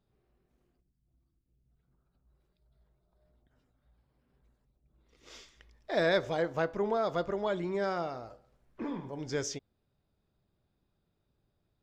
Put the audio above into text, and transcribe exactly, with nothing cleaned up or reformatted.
É, vai, vai para uma, vai para uma linha, vamos dizer assim,